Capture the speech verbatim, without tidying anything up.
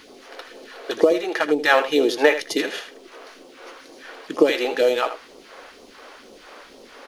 The gradient coming down here is negative. The gradient going up